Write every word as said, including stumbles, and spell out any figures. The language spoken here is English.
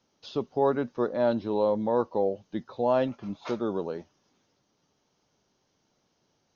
Support for Angela Merkel declined considerably.